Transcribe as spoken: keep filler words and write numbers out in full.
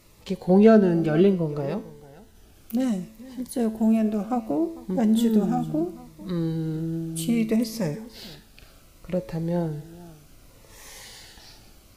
이렇게 공연은 열린 건가요? 네, 실제 공연도 하고 음, 연주도 음, 하고 음, 지휘도 했어요. 그렇다면